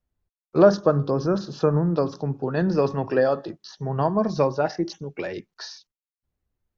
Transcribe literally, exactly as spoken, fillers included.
Les pentoses són un dels components dels nucleòtids monòmers dels àcids nucleics.